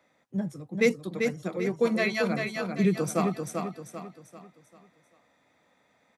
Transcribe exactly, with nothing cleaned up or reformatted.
なんつうの、ベッドとかにさ、横になりながらいるとさ、